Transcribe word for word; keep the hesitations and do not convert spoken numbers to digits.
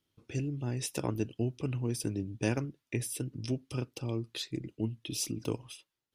Kapellmeister an den Opernhäusern in Bern, Essen, Wuppertal, Kehl und Düsseldorf.